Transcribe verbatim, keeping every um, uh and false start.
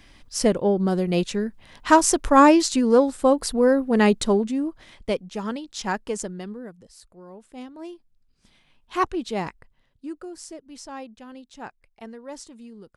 said Old Mother Nature. "How surprised you little folks were when I told you that Johnny Chuck is a member of the squirrel family. Happy Jack, you go sit beside Johnny Chuck, and the rest of you look